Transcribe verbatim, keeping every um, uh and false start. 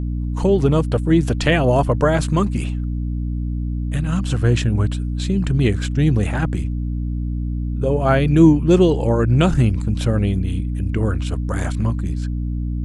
cold enough to freeze the tail off a brass monkey. An observation which seemed to me extremely happy, though I knew little or nothing concerning the endurance of brass monkeys.